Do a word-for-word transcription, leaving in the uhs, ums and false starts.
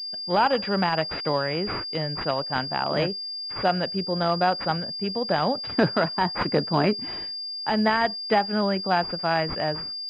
a lot of dramatic stories in Silicon Valley, yeah. some that people know about, some that people don't. That's a good point. And that definitely classifies as